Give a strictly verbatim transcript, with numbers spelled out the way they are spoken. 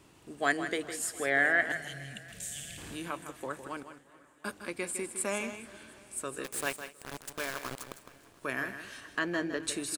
one big square, and then you have the fourth one, I guess you'd say. So it's like one square, one square, and then the two